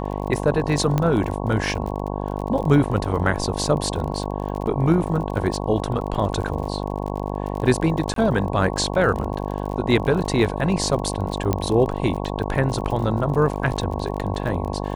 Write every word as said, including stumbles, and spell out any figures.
is that it is a mode of motion, not movement of a mass of substance, but movement of its ultimate particles. It has been determined by experiment that the ability of any substance to absorb heat depends upon the number of atoms it contains